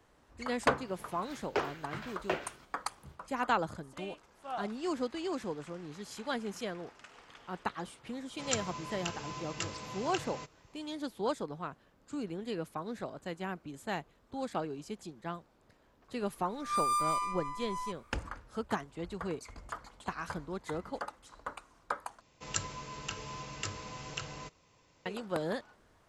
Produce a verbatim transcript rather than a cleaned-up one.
应该说这个防守啊难度就加大了很多啊。你右手对右手的时候，你是习惯性线路啊，打平时训练也好，比赛也好打的比较多。左手丁宁是左手的话，朱雨玲这个防守再加上比赛多少有一些紧张，这个防守的稳健性和感觉就会打很多折扣。你稳，